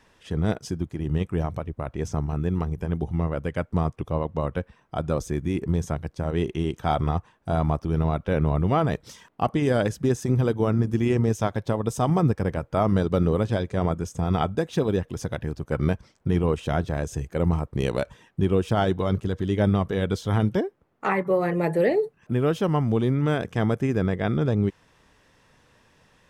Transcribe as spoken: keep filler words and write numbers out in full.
ක්ෂණ සිදු කිරීමේ ක්‍රියාපටිපාටිය සම්බන්ධයෙන් මම හිතන්නේ බොහොම වැදගත් මාතෘකාවක් බවට අද දවසේදී මේ සාකච්ඡාවේ ඒ කාරණා මතුවෙනවට නොඅනුමානයි. අපි එස් බී එස් සිංහල ගුවන්විදුලියේ මේ සාකච්ඡාවට සම්බන්ධ කරගත්තා මෙල්බන් නුවර ශාල්කා මධ්‍යස්ථාන අධ්‍යක්ෂවරියක් ලෙස කටයුතු කරන නිරෝෂා ජයසේකර මහත්මියව. නිරෝෂා අයිබෝවන් කියලා පිළිගන්නවා අපේ වැඩසටහනට. අයිබෝවන් මధుර. නිරෝෂා මම මුලින්ම කැමතියි දැනගන්න දැන්